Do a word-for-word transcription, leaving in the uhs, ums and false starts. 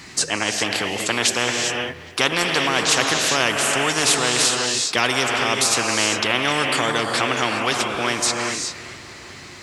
and I think he will finish there. Getting into my checkered flag for this race, gotta give props to the man Daniel Ricciardo coming home with points.